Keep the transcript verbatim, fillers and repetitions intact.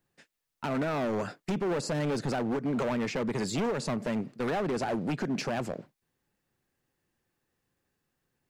I don't know. People were saying it was because I wouldn't go on your show because it's you or something. The reality is I we couldn't travel.